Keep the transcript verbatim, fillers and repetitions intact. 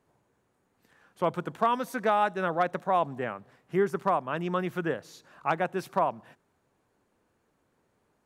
So I put the promise of God, then I write the problem down. Here's the problem. I need money for this. I got this problem.